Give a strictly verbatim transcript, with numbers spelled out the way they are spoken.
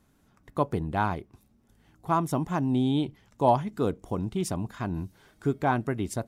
ก็เป็นได้ความสัมพันธ์นี้ก่อให้เกิดผลที่สำคัญคือการประดิษ